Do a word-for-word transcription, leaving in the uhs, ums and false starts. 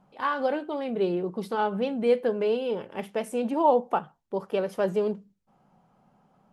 Ah, agora que eu lembrei, eu costumava vender também as pecinhas de roupa, porque elas faziam.